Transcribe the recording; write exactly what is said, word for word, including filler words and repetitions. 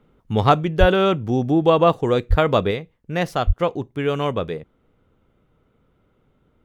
মহাবিদ্যালয়ত বুবু বাবা সুৰক্ষাৰ বাবে নে ছাত্ৰ উৎপীড়নৰ বাবে